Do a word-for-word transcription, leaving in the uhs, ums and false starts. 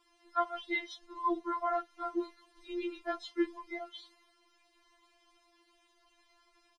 Capacits prou preparat per la divinitats primordials.